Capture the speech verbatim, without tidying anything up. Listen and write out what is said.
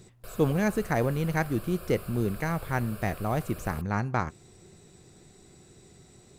ส่วนมูลค่าซื้อขายวันนี้นะครับอยู่ที่ เจ็ดหมื่นเก้าพันแปดร้อยสิบสาม ล้านบาท